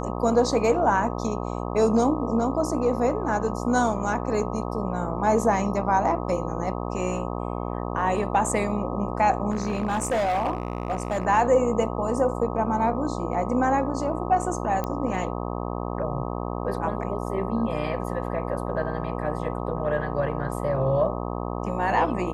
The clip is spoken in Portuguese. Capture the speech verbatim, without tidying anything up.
quando eu cheguei lá, que eu não, não conseguia ver nada, eu disse, não, não acredito não, mas ainda vale a pena, né? Porque aí eu passei um, um, um dia em Maceió, hospedada, e depois eu fui para Maragogi. Aí de Maragogi eu fui para essas praias, tudo aí. Pronto. Pois quando você vier, você vai ficar aqui hospedada na minha casa, já que eu tô morando agora em Maceió. Que maravilha.